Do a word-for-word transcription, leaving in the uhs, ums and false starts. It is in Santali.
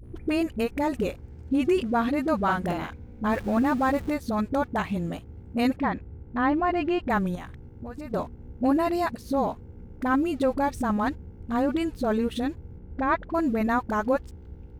ᱯᱮᱱ ᱮᱠᱟᱞ ᱜᱮ ᱦᱤᱫᱤᱡ ᱵᱟᱦᱨᱮ ᱫᱚ ᱵᱟᱝ ᱠᱟᱱᱟ ᱟᱨ ᱚᱱᱟ ᱵᱟᱨᱮᱛᱮ ᱥᱚᱱᱛᱚᱨ ᱛᱟᱦᱮᱱ ᱢᱮ, ᱮᱱᱠᱷᱟᱱ ᱟᱭᱢᱟ ᱨᱮᱜᱮᱭ ᱠᱟᱹᱢᱤᱭᱟ ᱚᱡᱮ ᱫᱚ ᱚᱱᱟ ᱨᱮᱭᱟᱜ ᱥᱚ ᱠᱟᱹᱢᱤ ᱡᱚᱜᱟᱲ ᱥᱟᱢᱟᱱ, ᱟᱭᱳᱰᱤᱱ ᱥᱚᱞᱤᱭᱩᱥᱚᱱ, ᱠᱟᱴ ᱠᱷᱚᱱ ᱵᱮᱱᱟᱣ ᱠᱟᱜᱚᱡᱽ